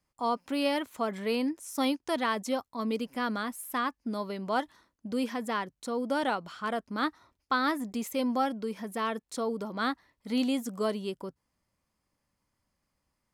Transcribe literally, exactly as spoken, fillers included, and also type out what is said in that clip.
A prayer for rain संयुक्त राज्य अमेरिकामा सात नोभेम्बर दुई हजार चौध र भारतमा पाँच डिसेम्बर दुई हजार चौधमा रिलिज गरिएको।